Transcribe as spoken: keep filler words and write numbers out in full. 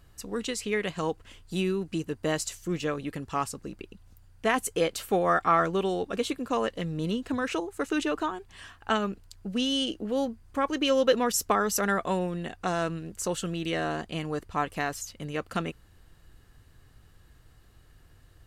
So we're just here to help you be the best Fujo you can possibly be. That's it for our little, I guess you can call it a mini commercial for FujoCon. Um, we will probably be a little bit more sparse on our own um, social media and with podcasts in the upcoming